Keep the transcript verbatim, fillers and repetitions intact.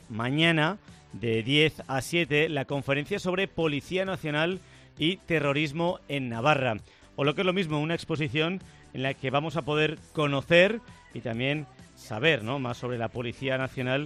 mañana de diez a siete la conferencia sobre Policía Nacional y terrorismo en Navarra. O lo que es lo mismo, una exposición en la que vamos a poder conocer y también saber, ¿no?, más sobre la Policía Nacional